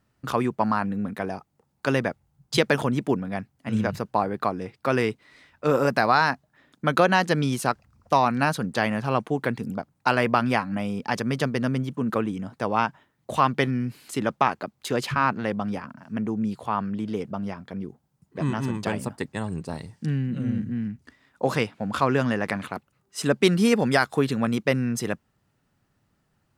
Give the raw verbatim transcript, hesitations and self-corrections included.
เขาอยู่ประมาณนึงเหมือนกันแล้วก็เลยแบบเทียบเป็นคนญี่ปุ่นเหมือนกันอันนี้แบบสปอยไว้ก่อนเลยก็เลยเออเออแต่ว่ามันก็น่าจะมีสักตอนน่าสนใจนะถ้าเราพูดกันถึงแบบอะไรบางอย่างในอาจจะไม่จำเป็นต้องเป็นญี่ปุ่นเกาหลีเนาะแต่ว่าความเป็นศิลปะกับเชื้อชาติอะไรบางอย่างมันดูมีความรีเลทบางอย่างกันอยู่แบบน่าสนใจเป็น subject ที่น่าสนใจอืมอืมอืมโอเคผมเข้าเรื่องเลยแล้วกันครับศิลปินที่ผมอยากคุยถึงวันนี้เป็นศิล